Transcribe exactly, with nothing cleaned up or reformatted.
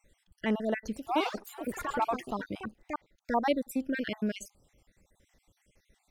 Eine relativ große ist Crowdfunding. Dabei bezieht man eine meist